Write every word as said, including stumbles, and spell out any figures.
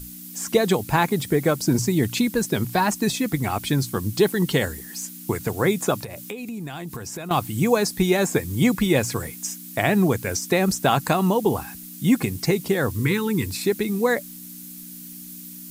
Schedule package pickups and see your cheapest and fastest shipping options from different carriers, with the rates up to eighty-nine percent off U S P S and U P S rates. And with the Stamps dot com mobile app, you can take care of mailing and shipping wherever